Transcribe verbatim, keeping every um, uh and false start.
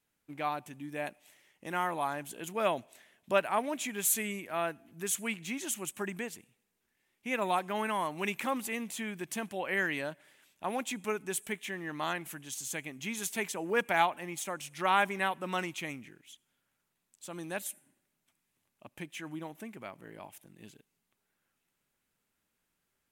God to do that in our lives as well. But I want you to see uh, this week, Jesus was pretty busy. He had a lot going on. When he comes into the temple area, I want you to put this picture in your mind for just a second. Jesus takes a whip out and he starts driving out the money changers. So, I mean, that's a picture we don't think about very often, is it?